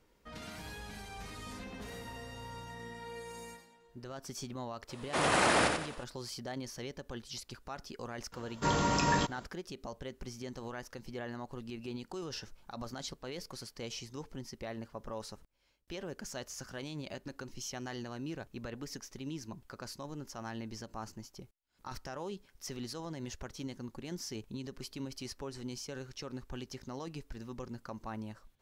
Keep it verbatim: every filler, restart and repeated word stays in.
двадцать седьмого октября в прошло заседание Совета политических партий Уральского региона. На открытии полпред президента в Уральском федеральном округе Евгений Куйвышев обозначил повестку, состоящую из двух принципиальных вопросов. Первый касается сохранения этноконфессионального мира и борьбы с экстремизмом как основы национальной безопасности. А второй – цивилизованной межпартийной конкуренции и недопустимости использования серых и черных политтехнологий в предвыборных кампаниях.